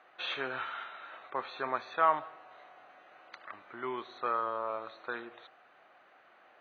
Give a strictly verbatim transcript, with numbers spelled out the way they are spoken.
По всем осям. Плюс э, стоит